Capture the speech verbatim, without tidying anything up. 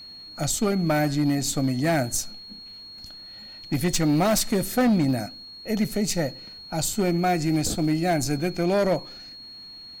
a sua immagine e somiglianza. Li fece maschio e femmina e li fece a sua immagine e somiglianza, e dette loro